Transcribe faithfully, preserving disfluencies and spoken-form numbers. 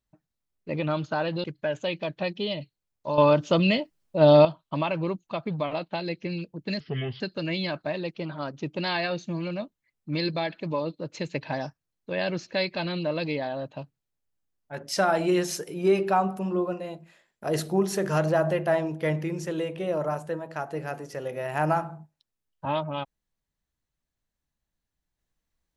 लेकिन हम सारे दोस्त पैसा इकट्ठा किए और सबने अ, हमारा ग्रुप काफी बड़ा था, लेकिन उतने समोसे तो नहीं आ पाए, लेकिन हाँ जितना आया उसमें हम लोगों ने मिल बांट के बहुत अच्छे से खाया। तो यार उसका एक आनंद अलग ही आया था। अच्छा, ये ये काम तुम लोगों ने अ, स्कूल से घर जाते टाइम कैंटीन से लेके और रास्ते में खाते खाते चले गए, है ना? हाँ हाँ।